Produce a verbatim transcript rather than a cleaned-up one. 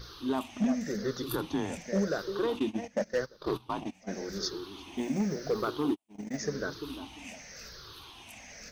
La pluie des éducateurs ou la grève des éducateurs ne pas de terrorisme. Et nous, nous combattons le terrorisme dans